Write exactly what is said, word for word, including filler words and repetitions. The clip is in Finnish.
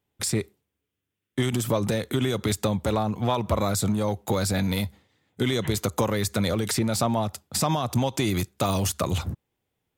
Yhdysvaltojen yliopistoon pelaan Valparaison joukkueeseen, niin yliopistokorista, niin oliko siinä samat, samat motiivit taustalla?